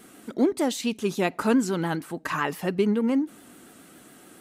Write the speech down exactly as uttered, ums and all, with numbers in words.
unterschiedlicher Konsonant-Vokal-Verbindungen